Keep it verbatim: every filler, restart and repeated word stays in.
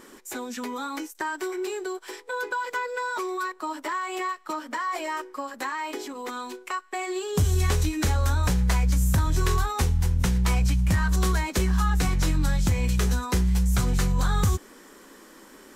São João está dormindo, não acorda não. Acordai, acordai, acordai, João. Capelinha de melão, é de São João. É de cravo, é de rosa, é de manjericão. São João.